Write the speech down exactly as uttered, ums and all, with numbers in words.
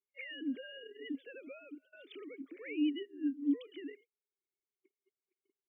And uh, instead of a, a sort of a green look at it,